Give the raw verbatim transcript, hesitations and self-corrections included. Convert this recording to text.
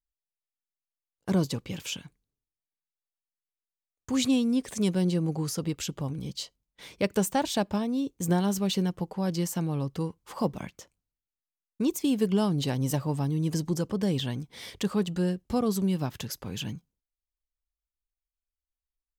Rozdział pierwszy. Później nikt nie będzie mógł sobie przypomnieć, jak ta starsza pani znalazła się na pokładzie samolotu w Hobart. Nic w jej wyglądzie ani zachowaniu nie wzbudza podejrzeń, czy choćby porozumiewawczych spojrzeń.